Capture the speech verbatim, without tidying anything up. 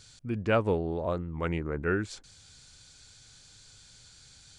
The devil on moneylenders.